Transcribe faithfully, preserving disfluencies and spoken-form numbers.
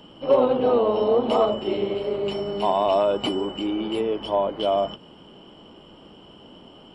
কোনো মতে আজ উড়িয়ে ভরা